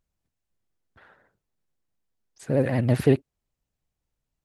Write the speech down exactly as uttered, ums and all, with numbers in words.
sir N F A